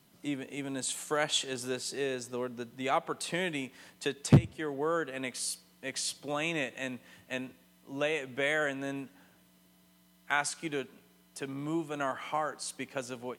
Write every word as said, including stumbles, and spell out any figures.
even, even as fresh as this is, Lord, the, the opportunity to take your word and ex, explain it and, and lay it bare, and then ask you to, to move in our hearts because of what